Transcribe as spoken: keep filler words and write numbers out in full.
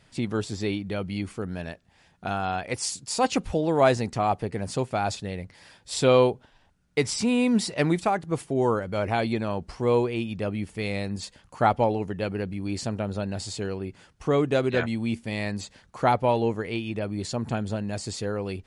versus A E W for a minute. Uh, it's such a polarizing topic, and it's so fascinating. So it seems, and we've talked before about how, you know, pro A E W fans crap all over W W E, sometimes unnecessarily. Pro W W E yeah. fans crap all over A E W, sometimes unnecessarily.